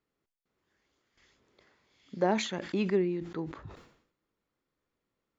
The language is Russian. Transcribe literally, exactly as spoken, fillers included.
даша игры ютуб